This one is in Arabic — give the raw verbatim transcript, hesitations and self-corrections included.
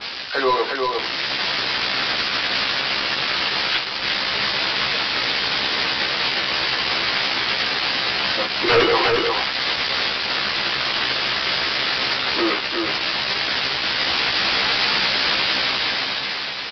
حلو قوي حلو قوي. حلو حلو.